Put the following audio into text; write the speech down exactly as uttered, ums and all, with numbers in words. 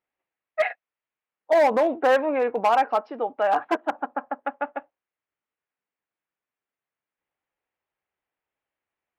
어 너무 벨붕이야. 이거 말할 가치도 없다 야.